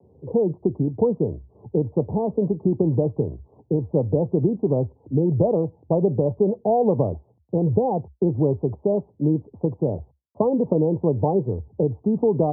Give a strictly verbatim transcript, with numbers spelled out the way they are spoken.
Takes to keep pushing. It's the passion to keep investing. It's the best of each of us made better by the best in all of us. And that is where success meets success. Find a financial advisor at Stifel dot com.